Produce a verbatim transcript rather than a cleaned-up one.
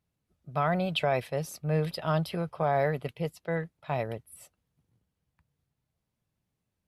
Barney Dreyfuss moved on to acquire the Pittsburgh Pirates.